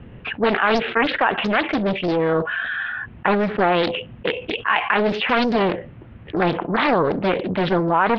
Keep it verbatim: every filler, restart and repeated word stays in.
when I first got connected with you, I was like, I, I was trying to, like, wow, there, there's a lot of